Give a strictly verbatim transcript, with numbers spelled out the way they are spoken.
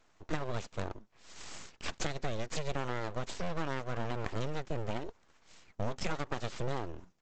나오고 싶어요. 갑자기 또 일찍 일어나고 출근하고를 하면 안 힘들 텐데 오 킬로그램가 빠졌으면